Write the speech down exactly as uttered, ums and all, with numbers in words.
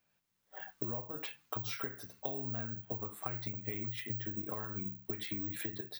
Robert conscripted all men of a fighting age into the army which he refitted.